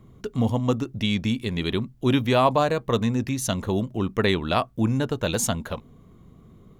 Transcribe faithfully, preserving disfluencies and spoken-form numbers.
മുഹമ്മദ് ദീദി എന്നിവരും ഒരു വ്യാപാര പ്രതിനിധി സംഘവും ഉൾപ്പെടെയുള്ള ഉന്നതതല സംഘം